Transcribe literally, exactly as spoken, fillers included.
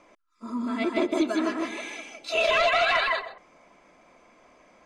お前たちは嫌いだ！